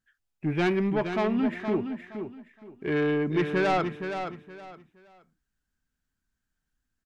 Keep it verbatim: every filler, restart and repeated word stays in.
Düzenleme Bakanlığı şu. E, mesela, mesela